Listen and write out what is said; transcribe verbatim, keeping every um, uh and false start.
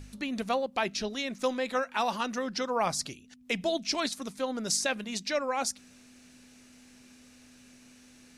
being developed by Chilean filmmaker Alejandro Jodorowsky. A bold choice for the film in the seventies, Jodorowsky